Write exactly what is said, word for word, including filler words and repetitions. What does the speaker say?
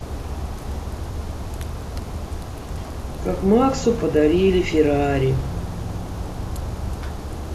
Как Максу подарили Феррари.